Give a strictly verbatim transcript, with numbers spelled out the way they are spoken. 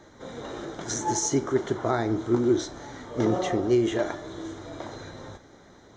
This is the secret to buying booze in Tunisia.